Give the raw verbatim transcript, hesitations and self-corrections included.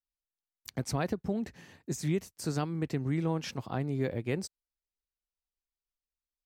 Der zweite Punkt, es wird zusammen mit dem Relaunch noch einige Ergänzungen